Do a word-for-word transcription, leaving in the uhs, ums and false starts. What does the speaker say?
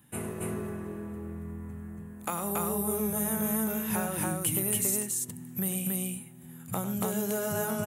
I'll remember how you kissed me under the